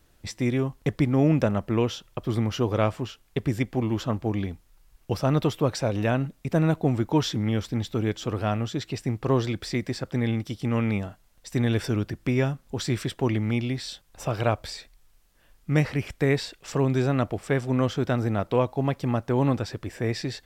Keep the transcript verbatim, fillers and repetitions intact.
μυστήριο επινοούνταν απλώς από τους δημοσιογράφους επειδή πουλούσαν πολύ. Ο θάνατος του Αξαλιάν ήταν ένα κομβικό σημείο στην ιστορία της οργάνωσης και στην πρόσληψή της από την ελληνική κοινωνία. Στην Ελευθεροτυπία, ο Σύφης Πολυμήλης θα γράψει: «Μέχρι χτες φρόντιζαν να αποφεύγουν όσο ήταν δυνατό, ακόμα και ματαιώνοντας επιθέσεις,